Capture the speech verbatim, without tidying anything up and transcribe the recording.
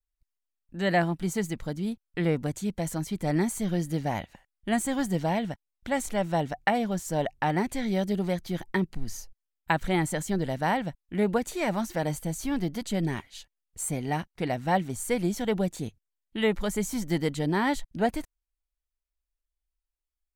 De la remplisseuse de produit, le boîtier passe ensuite à l'inséreuse de valve. L'inséreuse de valve place la valve aérosol à l'intérieur de l'ouverture un pouce. Après insertion de la valve, le boîtier avance vers la station de dudgeonnage. C'est là que la valve est scellée sur le boîtier. Le processus de dudgeonnage doit être